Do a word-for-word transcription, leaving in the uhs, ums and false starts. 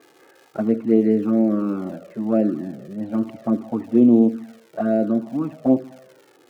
avec les, les gens, euh, tu vois, les gens qui sont proches de nous. Euh, donc moi je pense